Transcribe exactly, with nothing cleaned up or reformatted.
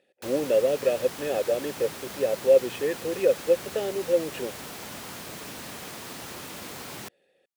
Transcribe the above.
હું નવા ગ્રાહકને આગામી પ્રસ્તુતિ આપવા વિશે થોડી અસ્વસ્થતા અનુભવું છું.